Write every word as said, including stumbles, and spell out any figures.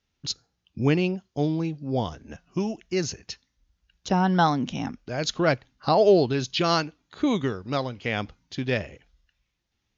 winning only one. Who is it? John Mellencamp. That's correct. How old is John Cougar Mellencamp today?